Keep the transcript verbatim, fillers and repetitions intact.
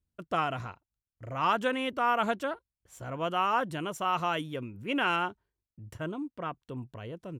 कार्यकर्तारः राजनेतारः च सर्वदा जनसाहाय्यं विना धनं प्राप्तुं प्रयतन्ते।